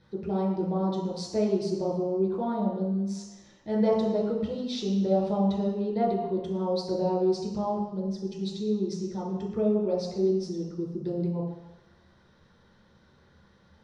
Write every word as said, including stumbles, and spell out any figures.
applying the margin of space above all requirements, and that on their completion they are found wholly inadequate to house the various departments which mysteriously come into progress coincident with the building of